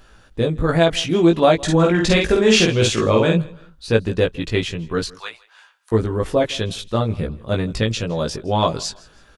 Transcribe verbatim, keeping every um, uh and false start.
"Then perhaps you would like to undertake the mission, Mister Owen," said the deputation briskly, for the reflection stung him, unintentional as it was.